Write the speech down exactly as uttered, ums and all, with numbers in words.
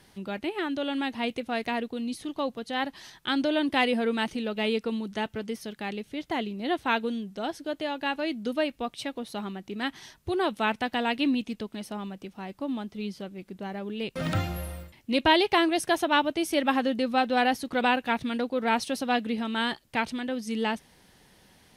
गर्ने आन्दोलनमा घाइते भएकाहरूको निशुल्क उपचार आन्दोलनकारीहरूमाथि लगाइएको मुद्दा प्रदेश सरकारले फिर्ता लिने र फागुन दस गते अगावै दुवै पक्षको सहमतिमा पुनः वार्ताका लागि मिति तोक्ने सहमति भएको मन्त्री जबेगद्वारा उल्लेख। नेपाली कांग्रेसका सभापति शेरबहादुर देउवाद्वारा शुक्रबार काठमाडौँको राष्ट्रसभा गृहमा काठमाडौँ जिल्ला